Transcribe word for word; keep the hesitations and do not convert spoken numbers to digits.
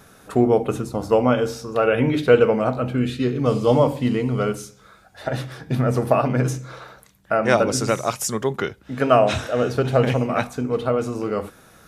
Oktober, ob das jetzt noch Sommer ist, sei dahingestellt, aber man hat natürlich hier immer Sommerfeeling, weil es immer so warm ist. Ähm, ja, aber es ist halt achtzehn Uhr dunkel. Genau, aber es wird halt schon um achtzehn Uhr teilweise sogar